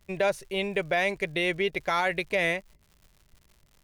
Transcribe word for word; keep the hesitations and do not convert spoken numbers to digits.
IndusInd bank debit card केँ